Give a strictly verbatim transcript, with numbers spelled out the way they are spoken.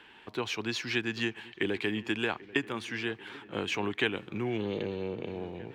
sur des sujets dédiés, et la qualité de l'air est un sujet euh, sur lequel nous on, on,